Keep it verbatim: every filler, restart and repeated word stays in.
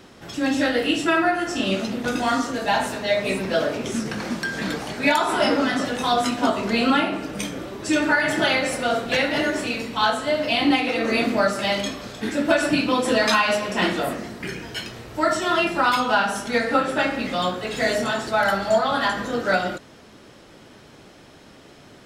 to ensure that each member of the team can perform to the best of their capabilities. We also implemented a policy called the Green Light to encourage players to both give and receive positive and negative reinforcement to push people to their highest potential. Fortunately for all of us, we are coached by people that care as much about our moral and ethical growth